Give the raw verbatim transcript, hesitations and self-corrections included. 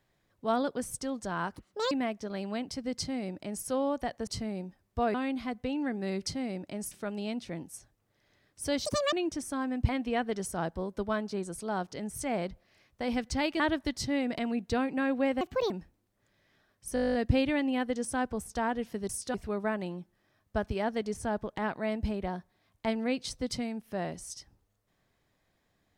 While it was still dark, Mary Magdalene went to the tomb and saw that the tomb, both stone had been removed tomb and from the entrance. So she came running to Simon and the other disciple, the one Jesus loved, and said, "They have taken out of the tomb and we don't know where they put him." So Peter and the other disciple started for the stone. Both were running, but the other disciple outran Peter and reached the tomb first.